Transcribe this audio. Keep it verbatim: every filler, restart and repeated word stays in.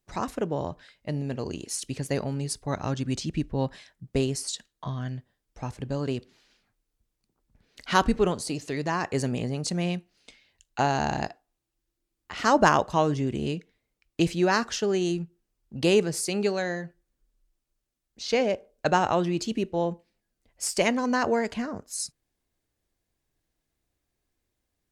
profitable in the Middle East because they only support L G B T people based on profitability. How people don't see through that is amazing to me. Uh, how about Call of Duty if you actually gave a singular shit about L G B T people, stand on that where it counts.